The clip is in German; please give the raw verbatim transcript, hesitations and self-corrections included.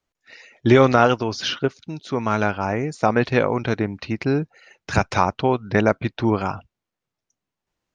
Leonardos Schriften zur Malerei sammelte er unter dem Titel "Trattato della pittura".